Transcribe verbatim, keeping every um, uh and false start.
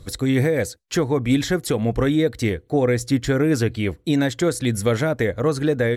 Каховської ГЕС. Чого більше в цьому проєкті – користі чи ризиків? І на що слід зважати, розглядаючи